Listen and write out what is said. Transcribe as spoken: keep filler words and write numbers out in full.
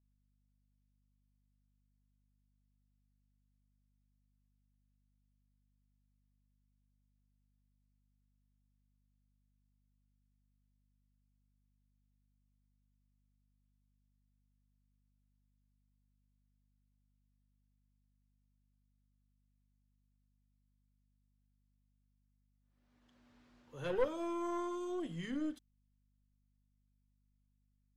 Well, hello, YouTube.